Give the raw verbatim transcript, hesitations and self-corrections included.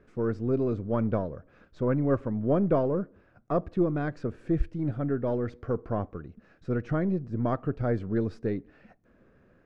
for as little as one dollar. So anywhere from one dollar up to a max of fifteen hundred dollars per property. So they're trying to democratize real estate.